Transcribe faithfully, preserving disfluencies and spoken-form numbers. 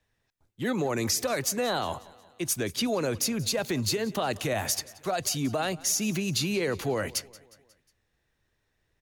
Your morning starts now. It's the Q one oh two Jeff and Jen podcast, brought to you by C V G Airport.